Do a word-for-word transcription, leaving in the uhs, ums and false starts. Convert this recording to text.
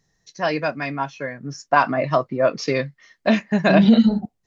to tell you about my mushrooms. That might help you out too.